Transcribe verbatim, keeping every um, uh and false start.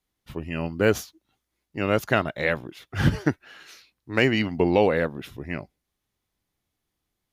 for him. That's, you know, that's kind of average, maybe even below average for him.